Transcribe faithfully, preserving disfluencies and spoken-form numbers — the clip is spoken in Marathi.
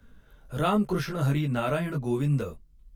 राम कृष्ण हरी नारायण गोविंद.